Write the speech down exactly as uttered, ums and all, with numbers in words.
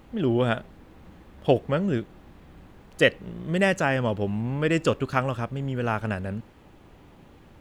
ไม่รู้ฮะหกมั้งหรือเจ็ดไม่แน่ใจหมอผมไม่ได้จดทุกครั้งหรอกครับไม่มีเวลาขนาดนั้น